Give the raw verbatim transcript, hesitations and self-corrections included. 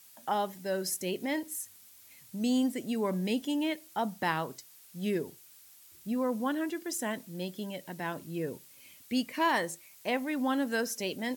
of those statements means that you are making it about you. You are one hundred percent making it about you, because every one of those statements